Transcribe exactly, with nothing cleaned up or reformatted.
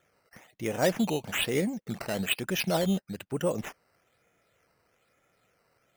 Die reifen Gurken schälen, in kleine Stücke schneiden, mit Butter und